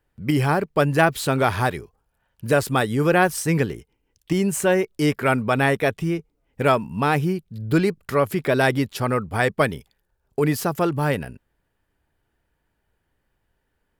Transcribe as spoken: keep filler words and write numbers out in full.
बिहार पन्जाबसँग हाऱ्यो, जसमा युवराज सिंहले तिन सय एक रन बनाएका थिए र माही दुलीप ट्रफीका लागि छनोट भए पनि उनी सफल भएनन्।